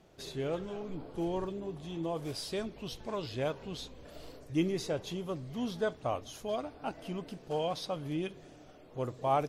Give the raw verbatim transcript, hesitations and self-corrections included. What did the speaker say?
Esse ano, em torno de novecentos projetos de iniciativa dos deputados, fora aquilo que possa vir por parte